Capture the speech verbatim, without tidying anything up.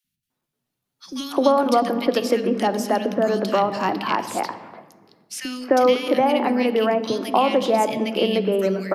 Hello and welcome to the fifty-seventh episode of the Brawl Time Podcast. So today I'm going to be ranking all the gadgets in the game from